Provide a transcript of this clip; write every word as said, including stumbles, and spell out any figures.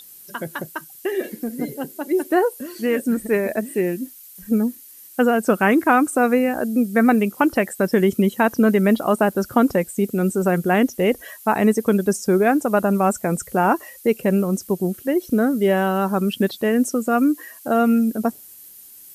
Wie ist das? Nee, das müsst ihr erzählen. Also als du reinkamst, da wir, wenn man den Kontext natürlich nicht hat, ne, den Mensch außerhalb des Kontexts sieht und es ist ein Blind Date, war eine Sekunde des Zögerns, aber dann war es ganz klar, wir kennen uns beruflich, ne, wir haben Schnittstellen zusammen. Ähm, was